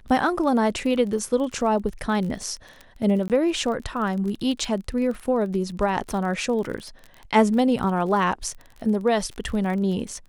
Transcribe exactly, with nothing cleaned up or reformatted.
My uncle and I treated this little tribe with kindness, and in a very short time we each had three or four of these brats on our shoulders, as many on our laps, and the rest between our knees.